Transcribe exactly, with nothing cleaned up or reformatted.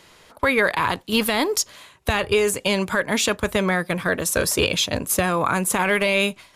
Where You're At event that is in partnership with the American Heart Association. So on Saturday,